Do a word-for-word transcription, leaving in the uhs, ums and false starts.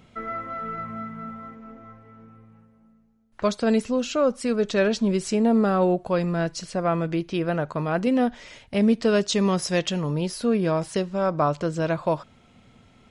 Poštovani slušaoci, u večerašnjim visinama u kojima će sa vama biti Ivana Komadina, emitovat ćemo svečanu misu Josefa Baltazara Hoha.